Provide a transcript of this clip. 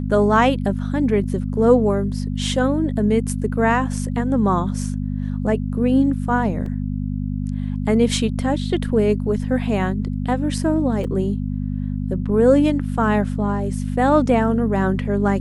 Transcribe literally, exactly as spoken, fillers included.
The light of hundreds of glowworms shone amidst the grass and the moss like green fire, and if she touched a twig with her hand ever so lightly, the brilliant fireflies fell down around her like